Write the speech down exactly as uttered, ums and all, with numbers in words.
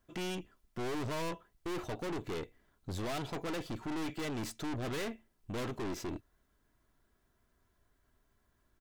পৌহ এই সকলোকে জোৱানসকলে শিশুলৈকে নিষ্ঠুৰভাৱে বধ কৰিছিল।